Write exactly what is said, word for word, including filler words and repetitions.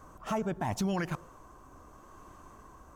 ให้ไปแปดชั่วโมงเลยครับ